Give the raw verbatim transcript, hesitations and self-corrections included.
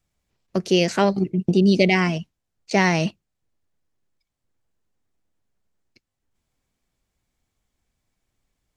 โอเคเข้ามาเรียนที่นี่ก็ได้ใช่